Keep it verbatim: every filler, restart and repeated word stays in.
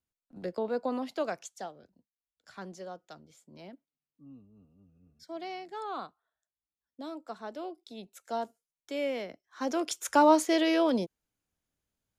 ベコベコの人が来ちゃう感じだったんですね。うんうんうんうん。それがなんか波動機使って波動機使わせるように